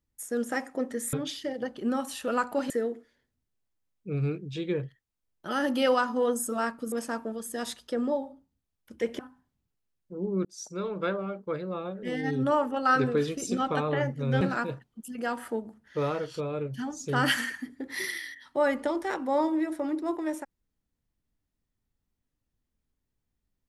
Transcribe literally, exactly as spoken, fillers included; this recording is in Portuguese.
Você não sabe o que aconteceu no cheiro aqui. Nossa, ela correu. Uhum, diga. Larguei o arroz lá, conversar com você, acho que queimou. Vou ter que. Putz, não, vai lá, corre lá É, e não, vou lá, meu depois a gente filho. se Não, tá fala. até dando lá pra desligar o fogo. Claro, claro, Então tá. sim. Oi, então tá bom, viu? Foi muito bom conversar.